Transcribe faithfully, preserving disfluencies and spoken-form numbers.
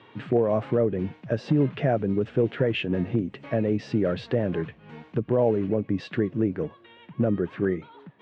For off-roading, a sealed cabin with filtration and heat and A C are standard. The Brawly won't be street legal. Number three.